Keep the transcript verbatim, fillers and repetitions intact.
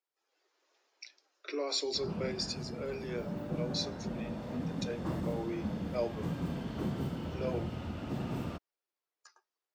Glass also based his earlier "Low Symphony" on the David Bowie album "Low".